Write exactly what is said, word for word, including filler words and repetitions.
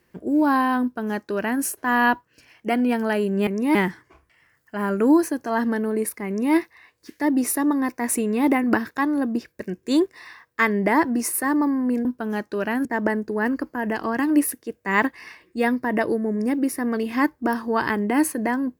uang, pengaturan staf, dan yang lainnya. Lalu setelah menuliskannya, kita bisa mengatasinya dan bahkan lebih penting, Anda bisa meminta pengaturan atau bantuan kepada orang di sekitar yang pada umumnya bisa melihat bahwa Anda sedang